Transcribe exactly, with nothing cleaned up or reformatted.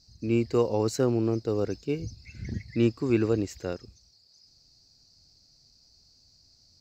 నీతో అవసరం ఉన్నంత వరకే నీకు విలువనిస్తారు.